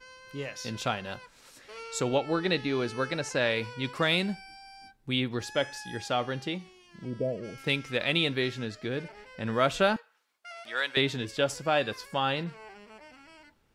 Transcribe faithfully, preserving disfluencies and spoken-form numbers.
Yes. In China. So what we're going to do is we're going to say, Ukraine, we respect your sovereignty. We don't think that any invasion is good. And Russia, your invasion is justified. That's fine.